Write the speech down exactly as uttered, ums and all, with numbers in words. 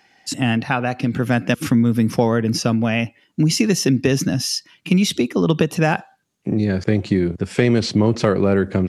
and how that can prevent them from moving forward in some way. And we see this in business. Can you speak a little bit to that? Yeah, thank you. The famous Mozart letter comes